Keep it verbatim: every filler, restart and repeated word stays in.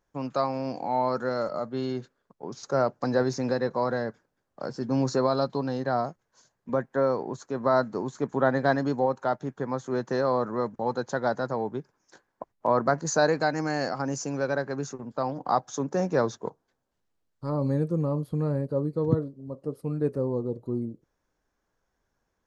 सुनता हूँ। और अभी उसका पंजाबी सिंगर एक और है, सिद्धू मूसेवाला तो नहीं रहा, बट उसके बाद उसके पुराने गाने भी बहुत काफी फेमस हुए थे और वह बहुत अच्छा गाता था वो भी। और बाकी सारे गाने मैं हनी सिंह वगैरह के भी सुनता हूँ। आप सुनते हैं क्या उसको? हाँ, मैंने तो नाम सुना है, कभी कभार मतलब सुन लेता हूँ अगर कोई